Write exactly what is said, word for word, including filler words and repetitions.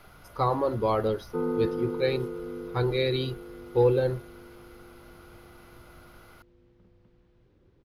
Common borders with Ukraine, Hungary, Poland.